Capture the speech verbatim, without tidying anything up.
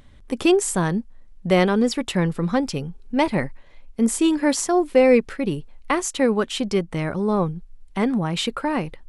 The king's son, then on his return from hunting, met her, and seeing her so very pretty, asked her what she did there alone, and why she cried.